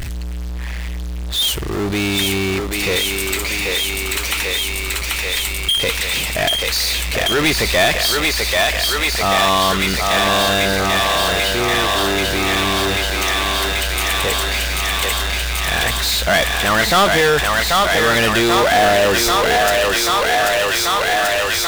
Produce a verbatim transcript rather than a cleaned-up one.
Ruby pickaxe. Ruby pickaxe. Ruby pickaxe. Ruby pickaxe. Um, and Ruby pickaxe. Alright, now we're gonna come up here. Now we're gonna come up here. We're gonna do as